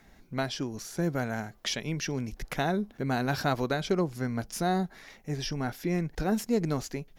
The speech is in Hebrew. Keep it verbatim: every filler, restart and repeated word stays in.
מה שהוא עושה ועל הקשיים שהוא נתקל במהלך העבודה שלו, ומצא איזשהו מאפיין טרנס-דיאגנוסטי